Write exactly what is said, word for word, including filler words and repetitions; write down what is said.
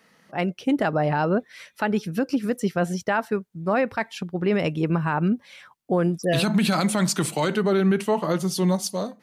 ein Kind dabei habe, fand ich wirklich witzig, was sich da für neue praktische Probleme ergeben haben. Und, äh, ich habe mich ja anfangs gefreut über den Mittwoch, als es so nass war.